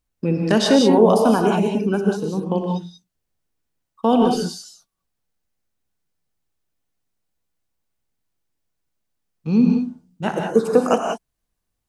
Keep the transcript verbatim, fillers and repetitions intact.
منتشر، وهو اصلا عليه حاجات مش مناسبه للسنهم خالص. خالص. امم لا التيك توك